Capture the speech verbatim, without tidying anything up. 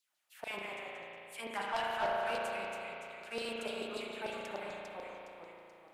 friend, send the heart vibrator, create the